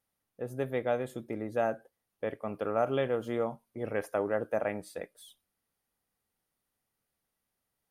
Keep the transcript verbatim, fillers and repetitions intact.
És de vegades utilitzat per controlar l'erosió i restaurar terrenys secs.